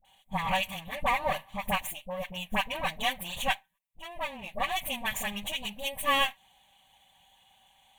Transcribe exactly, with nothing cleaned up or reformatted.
華麗婷空港門學習時報入面發表文章指出，應用如果喺戰略上面出現偏差，